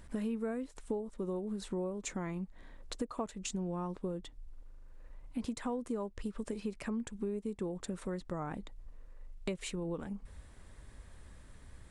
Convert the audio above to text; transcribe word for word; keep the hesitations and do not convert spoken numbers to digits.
for he rode forth with all his royal train to the cottage in the wild wood. And he told the old people that he had come to woo their daughter for his bride, if she were willing.